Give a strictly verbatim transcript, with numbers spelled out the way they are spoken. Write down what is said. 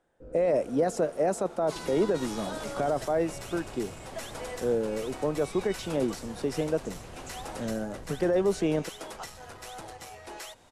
É, e essa, essa tática aí da visão, o cara faz por quê? Uh, o Pão de Açúcar tinha isso, não sei se ainda tem. Uh, porque daí você entra